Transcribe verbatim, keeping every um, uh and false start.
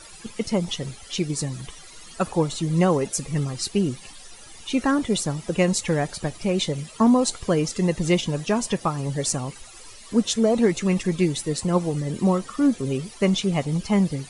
"Attention," she resumed. "Of course you know it's of him I speak." She found herself, against her expectation, almost placed in the position of justifying herself, which led her to introduce this nobleman more crudely than she had intended.